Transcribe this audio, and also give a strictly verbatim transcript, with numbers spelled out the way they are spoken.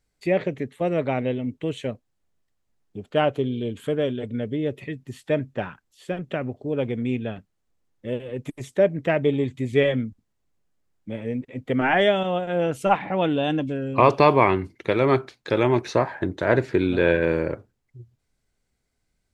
يا اخي تتفرج على الانطوشه بتاعت ال- الفرق الاجنبيه، تحس تستمتع تستمتع بكوره جميله. آه، تستمتع بالالتزام. ما- انت معايا؟ آه، صح ولا انا ب... اه طبعا، كلامك كلامك صح. انت عارف ال